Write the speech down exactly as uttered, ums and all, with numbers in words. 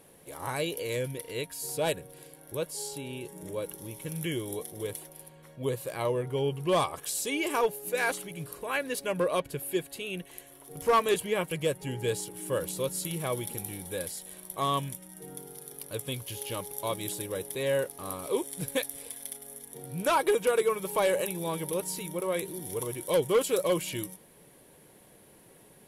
I am excited. Let's see what we can do with with our gold blocks. See how fast we can climb this number up to fifteen. The problem is we have to get through this first. So let's see how we can do this. Um, I think just jump, obviously, right there. Uh, oop. Not gonna try to go into the fire any longer, but let's see. What do I? Ooh, what do I do? Oh, those are. Oh shoot.